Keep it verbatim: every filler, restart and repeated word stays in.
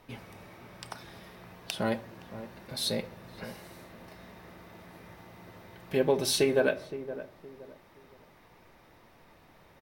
Sorry, let's see. Be able to see that it.